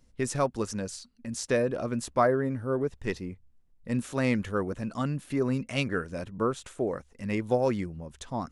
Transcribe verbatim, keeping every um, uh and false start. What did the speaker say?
His helplessness, instead of inspiring her with pity, inflamed her with an unfeeling anger that burst forth in a volume of taunt.